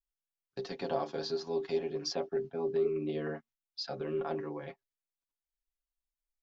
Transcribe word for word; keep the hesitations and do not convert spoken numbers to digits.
The ticket office is located in separate building near Southern Underway.